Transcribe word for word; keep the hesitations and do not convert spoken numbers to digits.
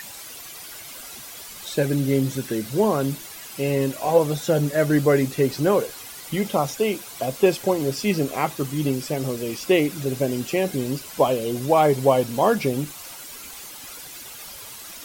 seven games that they've won, and all of a sudden everybody takes notice. Utah State, at this point in the season, after beating San Jose State, the defending champions, by a wide, wide margin,